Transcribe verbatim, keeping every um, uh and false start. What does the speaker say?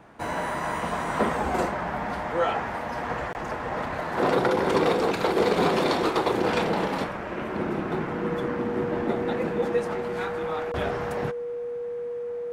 We're up.